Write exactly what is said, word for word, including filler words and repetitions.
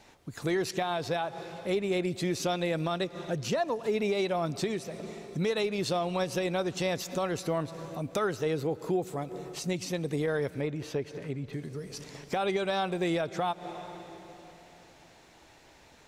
With clear skies out, eighty, eighty-two Sunday and Monday, a gentle eighty-eight on Tuesday, the mid eighties on Wednesday, another chance of thunderstorms on Thursday as a little cool front sneaks into the area from eighty-six to eighty-two degrees. Got to go down to the uh, trop.